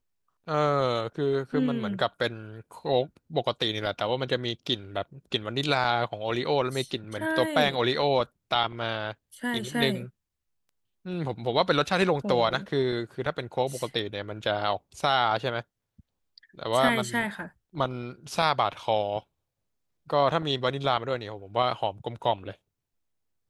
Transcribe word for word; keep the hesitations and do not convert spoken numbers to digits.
เออคือคือมันอืมเหมือนกับเป็นโค้กปกตินี่แหละแต่ว่ามันจะมีกลิ่นแบบกลิ่นวานิลลาของโอริโอแล้วมีกลิ่นเหมือนใช่ตัวแป้งโอริโอตามมาใช่ใช่อีกนิดนึงอืมผมผมว่าเป็นรสชาติที่ลงโตัวนะคือหคือถ้าเป็นโค้กปกติเนี่ยมันจะออกซ่าใช่ไหมแต่ว่าใช่มันใช่ค่ะมันซ่าบาดคอก็ถ้ามีวานิลลามาด้วยเนี่ยผมว่าหอมกลมกล่อมเลย